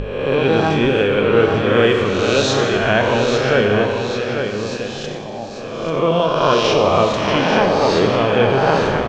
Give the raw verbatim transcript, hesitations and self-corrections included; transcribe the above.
Ripping away from this, back on the trailer. Oh,